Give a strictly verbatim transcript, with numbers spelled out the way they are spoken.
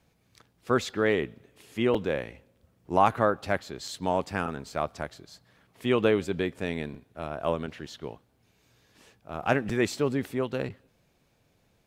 First grade, field day, Lockhart, Texas, small town in South Texas. Field day was a big thing in uh, elementary school. Uh, I don't. Do they still do field day?